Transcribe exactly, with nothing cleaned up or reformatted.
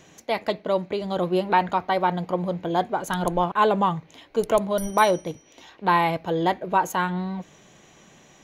แต่กิจโปรมเปลี่ยนระเวียงด้านเกาะไต้หวันในกรมหุ่นผลิตวัคซีนระบอบอาลมองคือกรมหุ่นไบโอติกได้ผลิตวัคซีน